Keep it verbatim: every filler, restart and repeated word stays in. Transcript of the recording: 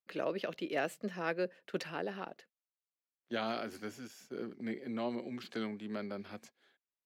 glaube ich, auch die ersten Tage total hart. Ja, also das ist äh, eine enorme Umstellung, die man dann hat.